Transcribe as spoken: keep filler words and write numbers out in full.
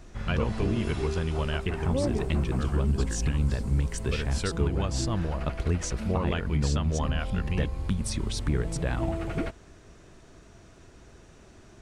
I don't believe it was anyone after the house's engines run with steam that makes the shafts go round. Was someone. A place of more fire, likely no someone after me that beats your spirits down.